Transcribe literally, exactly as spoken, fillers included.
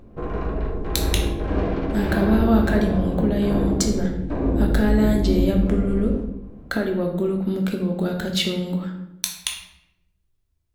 Akabaawo akali mu nkula y'omutima aka langi eya bbululu kali waggulu ku mukebe ogwa kacungwa.